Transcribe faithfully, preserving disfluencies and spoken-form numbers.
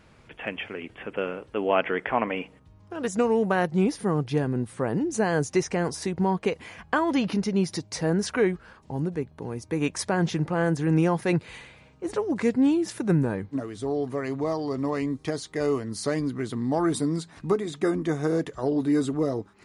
potentially to the, the wider economy. Well, it's not all bad news for our German friends, as discount supermarket Aldi continues to turn the screw on the big boys. Big expansion plans are in the offing. Is it all good news for them, though? No, it's all very well annoying Tesco and Sainsbury's and Morrison's, but it's going to hurt Aldi as well.